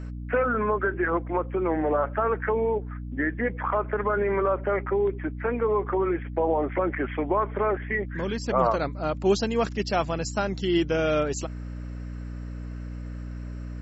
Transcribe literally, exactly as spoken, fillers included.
تل موږ د حکومتونو ملاتړ کوو د دې په خاطر باندې ملاتړ کوو چې څنګه وکولای شي په افغانستان کې ثبات راشي. مولوي صاحب محترم، په اوسني وخت کې چې افغانستان کې د اسلام